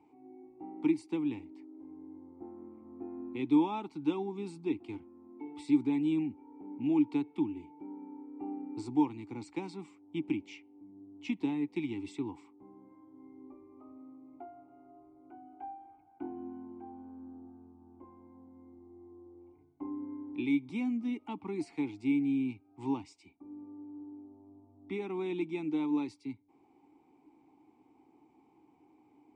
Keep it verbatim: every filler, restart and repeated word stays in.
представляет. Эдуард Даувис-Деккер, псевдоним Мультатули. Сборник рассказов и притч. Читает Илья Веселов. Легенды о происхождении власти. Первая легенда о власти.